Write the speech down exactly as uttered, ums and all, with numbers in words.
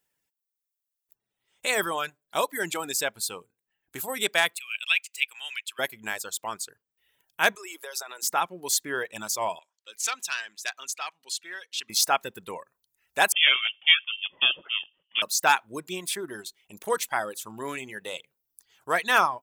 Hey everyone, I hope you're enjoying this episode. Before we get back to it, I'd like to take a moment to recognize our sponsor. I believe there's an unstoppable spirit in us all, but sometimes that unstoppable spirit should be stopped at the door. That's help stop would-be intruders and porch pirates from ruining your day. Right now,